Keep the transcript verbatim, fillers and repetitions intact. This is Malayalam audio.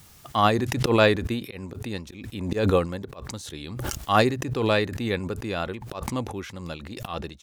ആയിരത്തി തൊള്ളായിരത്തി എൺപത്തിയഞ്ചിൽ ഇന്ത്യാ ഗവൺമെന്റ് പത്മശ്രീയും ആയിരത്തി തൊള്ളായിരത്തി എൺപത്തിയാറിൽ പത്മഭൂഷണും നൽകി ആദരിച്ചു.